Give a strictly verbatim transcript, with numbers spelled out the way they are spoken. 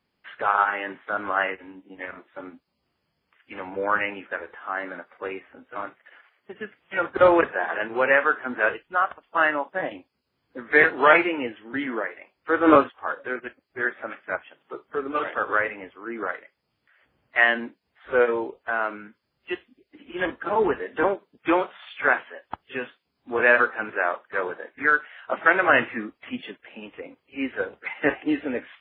sky and sunlight and, you know, some, you know, morning, you've got a time and a place and so on. So just, you know, go with that. And whatever comes out, it's not the final thing. Writing is rewriting, for the most part. There's a, there's some exceptions, but for the most right. part, writing is rewriting. And so, um, just, you know, go with it. Don't, don't stress it. Just whatever comes out, go with it. You're a friend of mine who teaches painting. He's a, he's an